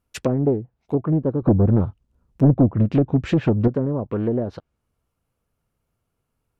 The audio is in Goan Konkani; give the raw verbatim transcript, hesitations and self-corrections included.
देशपांडे कोंकणी ताका खबर ना, पूण कोंकणीतले खुबशे शब्द ताणें वापरलेले आसात.